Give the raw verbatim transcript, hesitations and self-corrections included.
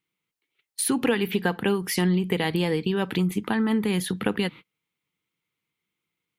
Su prolífica producción literaria deriva principalmente de su propia